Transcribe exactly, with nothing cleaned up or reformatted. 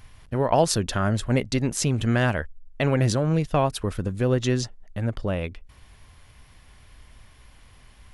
There were also times when it didn't seem to matter, and when his only thoughts were for the villages and the plague.